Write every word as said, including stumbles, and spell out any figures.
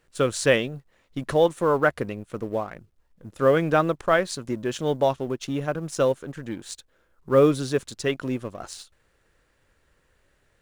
So saying, he called for a reckoning for the wine, and throwing down the price of the additional bottle which he had himself introduced, rose as if to take leave of us.